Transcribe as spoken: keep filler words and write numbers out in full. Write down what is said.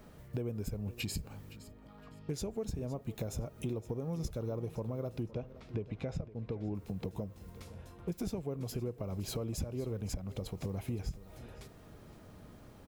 deben de ser muchísimas. El software se llama Picasa y lo podemos descargar de forma gratuita de picasa punto google punto com. Este software nos sirve para visualizar y organizar nuestras fotografías.